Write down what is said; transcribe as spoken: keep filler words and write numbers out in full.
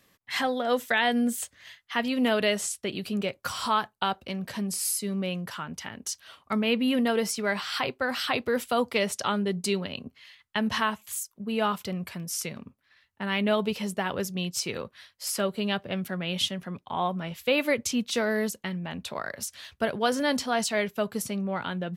Hello, friends. Have you noticed that you can get caught up in consuming content? Or maybe you notice you are hyper, hyper focused on the doing. Empaths, we often consume. And I know because that was me too, soaking up information from all my favorite teachers and mentors. But it wasn't until I started focusing more on the